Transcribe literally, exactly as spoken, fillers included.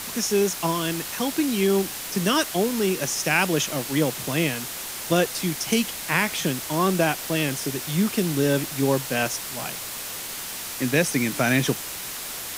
focuses on helping you to not only establish a real plan, but to take action on that plan so that you can live your best life. Investing in financial